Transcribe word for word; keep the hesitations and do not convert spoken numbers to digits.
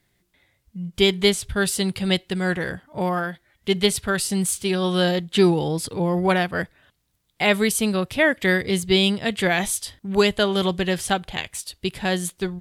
did this person commit the murder? Or did this person steal the jewels? Or whatever. Every single character is being addressed with a little bit of subtext because the